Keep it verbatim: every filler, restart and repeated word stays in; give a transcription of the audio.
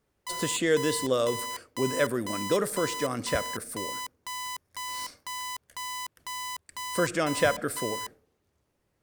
to share this love with everyone. Go to First John chapter four. First John chapter four.